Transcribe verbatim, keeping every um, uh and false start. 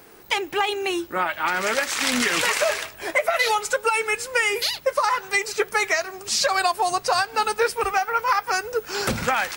Then blame me. Right, I am arresting you. Listen, if anyone's to blame, it's me. If I hadn't been such a big head and showing off all the time, none of this would have ever have happened. Right.